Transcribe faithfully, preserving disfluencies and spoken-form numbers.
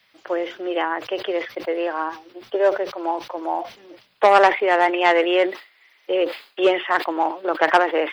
pues mira, ¿qué quieres que te diga? Creo que como, como toda la ciudadanía de bien eh, piensa como lo que acabas de